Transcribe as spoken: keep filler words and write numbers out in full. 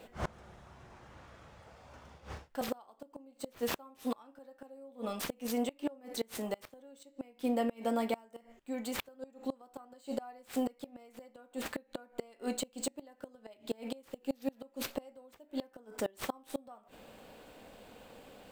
Kaza Atakum ilçesi Samsun-Ankara Karayolu'nun sekizinci kilometresinde Sarıışık mevkiinde meydana geldi. Gürcistan uyruklu vatandaş idaresindeki M Z dört yüz kırk dört D I çekici plakalı ve G G sekiz yüz dokuz P dorse plakalı tır Samsun'dan